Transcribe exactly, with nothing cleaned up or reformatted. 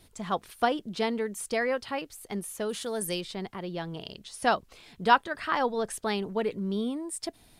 to help fight gendered stereotypes and socialization at a young age. So Doctor Kyle will explain what it means to